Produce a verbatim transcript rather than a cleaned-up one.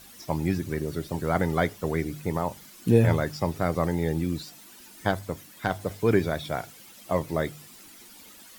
some music videos or something, because I didn't like the way they came out. Yeah. And like sometimes I didn't even use half the half the footage I shot of like